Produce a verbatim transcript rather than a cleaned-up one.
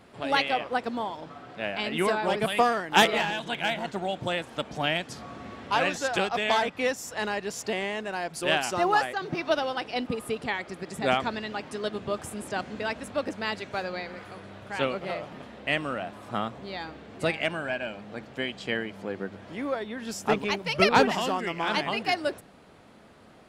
like yeah, a yeah. like a mole. Yeah, yeah. And you so were like a fern. I, yeah. yeah, I was like, I had to role play as the plant. I, I was just stood a, a there. ficus, and I just stand and I absorb yeah. sunlight. There was some people that were like N P C characters that just had yeah. to come in and like deliver books and stuff and be like, "This book is magic, by the way." Like, oh crap! So, okay. Uh, Amareth, huh? Yeah. It's like amaretto, like very cherry flavored. You uh, you're just thinking. I think I, I'm hungry. on the mind. I think I looked.